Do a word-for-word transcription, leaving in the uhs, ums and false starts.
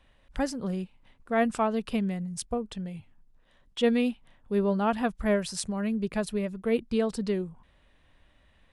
Presently, grandfather came in and spoke to me. "Jimmy, we will not have prayers this morning because we have a great deal to do."